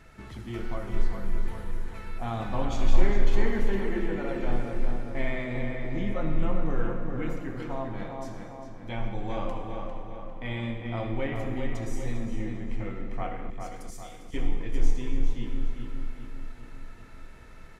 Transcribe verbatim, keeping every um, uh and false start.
to be a part of this part of this work. Um, I want you to share, share your favorite video that I've done and leave a number with your comment down below and a way for me to send you the code privately. It's a Steam key.